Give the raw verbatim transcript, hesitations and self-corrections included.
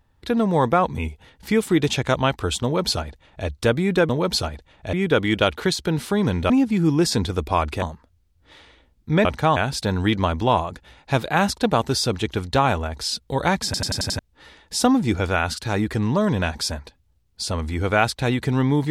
To know more about me, feel free to check out my personal website at w w w dot crispin freeman dot com. Many of you who listen to the podcast and read my blog have asked about the subject of dialects or accents. Some of you have asked how you can learn an accent. Some of you have asked how you can remove your